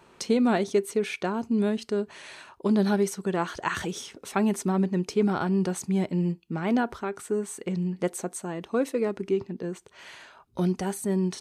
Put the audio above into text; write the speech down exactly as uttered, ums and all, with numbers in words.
Thema ich jetzt hier starten möchte. Und dann habe ich so gedacht, ach, ich fange jetzt mal mit einem Thema an, das mir in meiner Praxis in letzter Zeit häufiger begegnet ist. Und das sind